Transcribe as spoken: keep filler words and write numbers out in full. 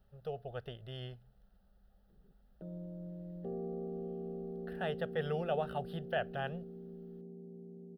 ตัวปกติดีใครจะเป็นรู้แล้วว่าเขาคิดแบบนั้น